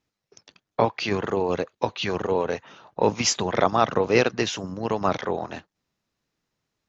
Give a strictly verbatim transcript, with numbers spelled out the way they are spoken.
Oh che orrore, oh che orrore, ho visto un ramarro verde su un muro marrone.